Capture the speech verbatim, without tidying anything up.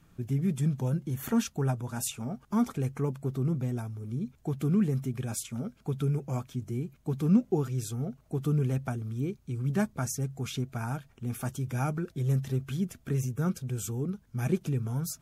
Le début d'une bonne et franche collaboration entre les clubs Cotonou Belle Harmonie, Cotonou L'Intégration, Cotonou Orchidée, Cotonou Horizon, Cotonou Les Palmiers et Wydad Passek, coché par l'infatigable et l'intrépide présidente de zone, Marie-Clémence